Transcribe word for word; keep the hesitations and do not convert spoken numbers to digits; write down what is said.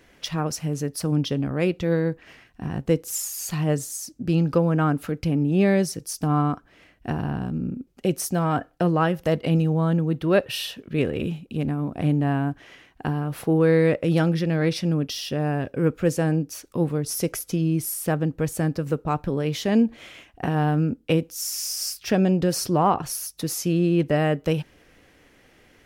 Chaos has its own generator. Uh, that has been going on for ten years. It's not, um, it's not a life that anyone would wish, really, you know, and uh, uh, for a young generation, which uh, represents over sixty-seven percent of the population, um, it's tremendous loss to see that they